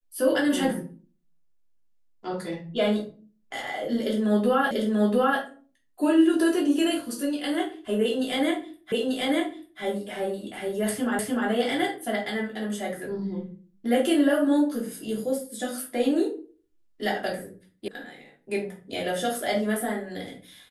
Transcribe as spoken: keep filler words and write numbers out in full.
سو انا مش مم. هكذب اوكي. يعني. آه، الموضوع الموضوع كله توتالي كده يخصني انا، هيضايقني انا، هيضايقني انا، هي هي هيرخم هيرخم عليا انا، فلا انا انا مش هكذب. مهم. لكن لو موقف يخص شخص تاني، لا بكذب. يعني جدا، يعني لو شخص قال لي مثلا